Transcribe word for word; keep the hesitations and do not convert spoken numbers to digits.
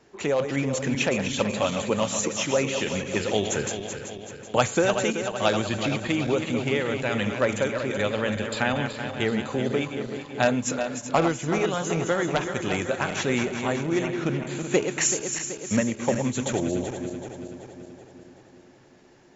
Okay, our dreams can change sometimes when our situation is altered. By thirty, I was a G P working here down in Great Oakley at the other end of town, here in Corby, and I was realising very rapidly that actually I really couldn't fix many problems at all.